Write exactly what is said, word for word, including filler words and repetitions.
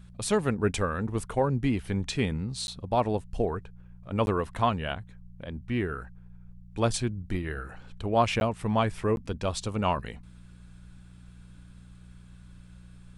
A servant returned with corned beef in tins, a bottle of port, another of cognac, and beer. Blessed beer, to wash out from my throat the dust of an army.